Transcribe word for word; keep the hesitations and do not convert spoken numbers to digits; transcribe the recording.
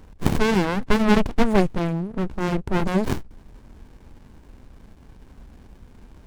"Here I make everything," replied Puddle.